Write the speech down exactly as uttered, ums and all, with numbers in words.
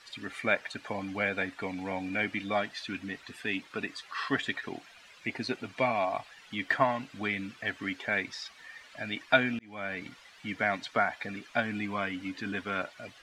to reflect upon where they've gone wrong. Nobody likes to admit defeat, but it's critical, because at the bar you can't win every case, and the only way you bounce back and the only way you deliver a